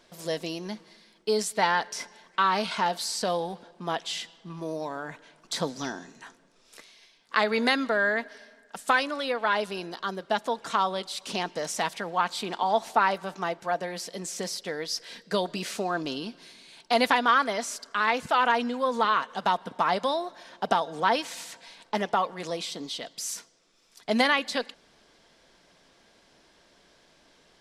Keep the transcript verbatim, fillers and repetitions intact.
of living is that I have so much more to learn. I remember finally arriving on the Bethel College campus after watching all five of my brothers and sisters go before me. And if I'm honest, I thought I knew a lot about the Bible, about life, and about relationships. And then I took